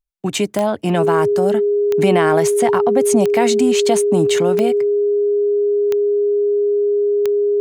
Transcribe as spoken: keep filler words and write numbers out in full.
učitel, inovátor, vynálezce a obecně každý šťastný člověk